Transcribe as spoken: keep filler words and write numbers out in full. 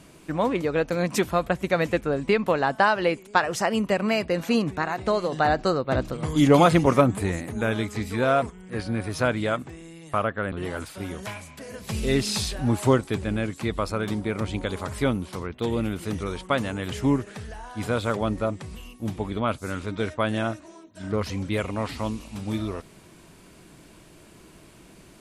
El móvil, yo que lo tengo enchufado prácticamente todo el tiempo, la tablet, para usar internet, en fin, para todo, para todo, para todo. Y lo más importante, la electricidad es necesaria para que llega el frío. Es muy fuerte tener que pasar el invierno sin calefacción, sobre todo en el centro de España. En el sur quizás aguanta un poquito más, pero en el centro de España los inviernos son muy duros.